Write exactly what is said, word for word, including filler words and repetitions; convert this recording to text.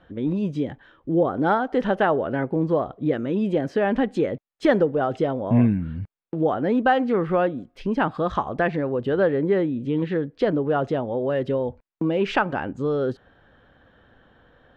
没意见。我呢对他在我那儿工作也没意见，虽然他姐见都不要见我。嗯，我呢一般就是说挺想和好，但是我觉得人家已经是见都不要见我，我也就没上杆子。